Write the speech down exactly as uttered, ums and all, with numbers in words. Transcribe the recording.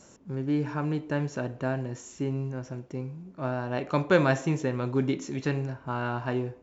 maybe how many times I done a sin or something uh like compare my sins and my good deeds which one uh higher